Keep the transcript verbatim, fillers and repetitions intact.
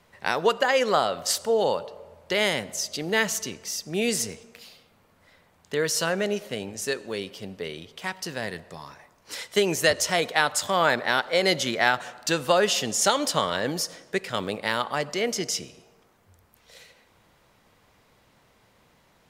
Uh, what they love, sport, dance, gymnastics, music. There are so many things that we can be captivated by. Things that take our time, our energy, our devotion, sometimes becoming our identity.